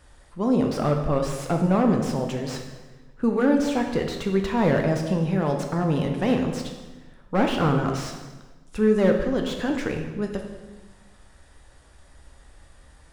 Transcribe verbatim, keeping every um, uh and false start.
William's outposts of Norman soldiers, who were instructed to retire as King Harold's army advanced, rush on us through their pillaged country with the